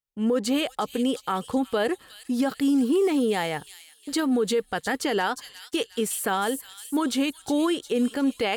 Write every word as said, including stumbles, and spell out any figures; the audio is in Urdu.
مجھے اپنی آنکھوں پر یقین ہی نہیں آیا جب مجھے پتہ چلا کہ اس سال مجھے کوئی انکم ٹیکس